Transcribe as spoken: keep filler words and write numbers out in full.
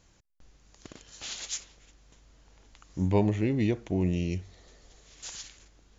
бомжи в японии